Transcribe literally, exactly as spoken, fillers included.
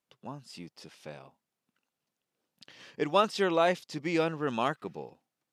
wants you to fail. It wants your life to be unremarkable.